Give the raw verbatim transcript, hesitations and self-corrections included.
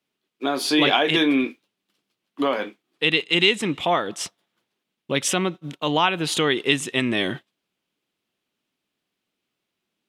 Now, see, like, I it, didn't... Go ahead. It It is in parts. Like, some of... A lot of the story is in there.